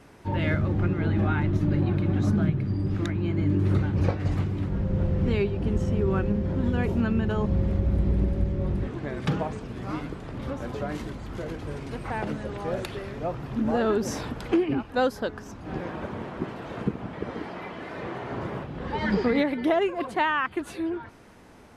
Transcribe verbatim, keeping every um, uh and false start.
They're open really wide so that you can just like bring it in from outside. There you can see one right in the middle. Okay, possibly I'm trying to spread it in the family law there. Those those hooks. We are getting attacked.